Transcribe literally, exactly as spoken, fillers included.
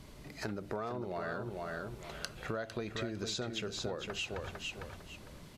and the brown wire directly to the sensor ports.